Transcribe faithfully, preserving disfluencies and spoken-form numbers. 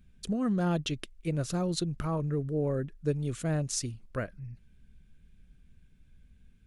It's more magic in a thousand pound reward than you fancy, Breton.